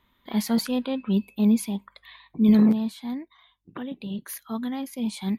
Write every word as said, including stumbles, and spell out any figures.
associated with any sect, denomination, politics, organization,